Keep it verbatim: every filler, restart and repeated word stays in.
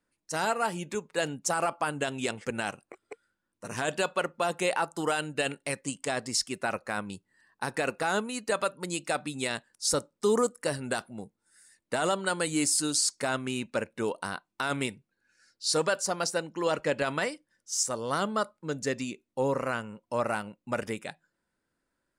cara hidup dan cara pandang yang benar terhadap berbagai aturan dan etika di sekitar kami, agar kami dapat menyikapinya seturut kehendak-Mu. Dalam nama Yesus kami berdoa. Amin. Sobat Samas dan keluarga damai, selamat menjadi orang-orang merdeka.